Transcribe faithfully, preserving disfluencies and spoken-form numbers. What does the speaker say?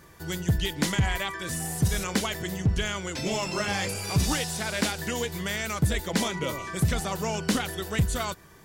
When you get mad after s***, then I'm wiping you down with warm rags. I'm rich, how did I do it, man? I'll take 'em under. It's cause I rolled craps with Ray Charles.